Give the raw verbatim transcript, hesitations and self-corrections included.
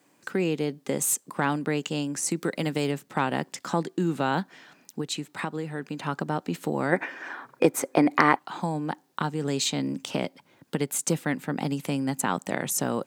created this groundbreaking, super innovative product called Uva, which you've probably heard me talk about before. It's an at-home ovulation kit, but it's different from anything that's out there. So